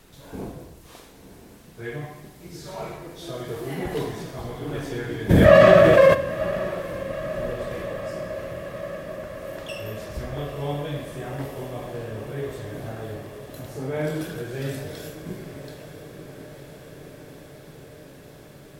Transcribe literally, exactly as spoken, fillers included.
Prego. Il solito, il solito pubblico che si fa molto piacere di vedere. Se siamo d'accordo iniziamo con l'appello. Prego, segretario. Assavelli, presente.